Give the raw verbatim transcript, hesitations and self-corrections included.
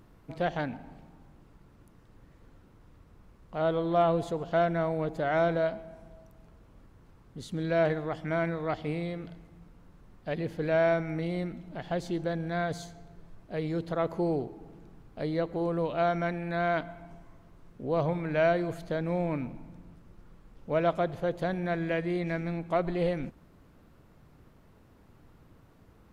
امتحن. قال الله سبحانه وتعالى: بسم الله الرحمن الرحيم، ألف لام ميم، أحسب الناس أن يتركوا أن يقولوا آمنا وهم لا يفتنون ولقد فتنا الذين من قبلهم